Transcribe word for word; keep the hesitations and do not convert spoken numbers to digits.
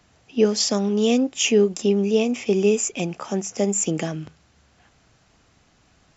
Yeo Song Nian Chew Ghim Lian Phyllis and Constance Singam